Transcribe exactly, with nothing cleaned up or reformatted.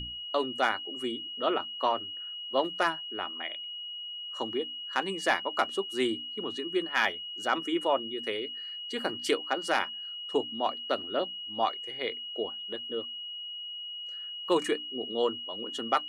Ông ta cũng ví đó là con và ông ta là mẹ. Không biết khán thính giả có cảm xúc gì khi một diễn viên hài dám ví von như thế trước hàng triệu khán giả thuộc mọi tầng lớp, mọi thế hệ của đất nước. Câu chuyện ngụ ngôn và Nguyễn Xuân Bắc